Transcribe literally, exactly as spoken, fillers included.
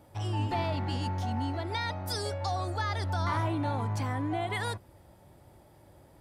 Baby 君は夏終わると愛のチャンネル